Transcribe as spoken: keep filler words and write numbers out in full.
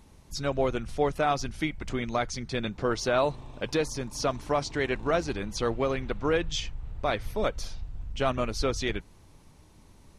It's no more than four thousand feet between Lexington and Purcell, a distance some frustrated residents are willing to bridge by foot. John Moan, Associated